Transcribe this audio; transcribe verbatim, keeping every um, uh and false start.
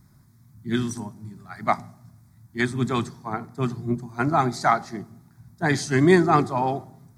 耶稣说：“你来吧。”耶稣就传就从船上下去，在水面上走，